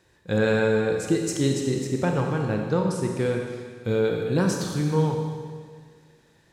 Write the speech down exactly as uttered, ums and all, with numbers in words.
Euh, ce qui est, ce qui est, ce qui est, ce qui est pas normal là-dedans, c'est que euh, l'instrument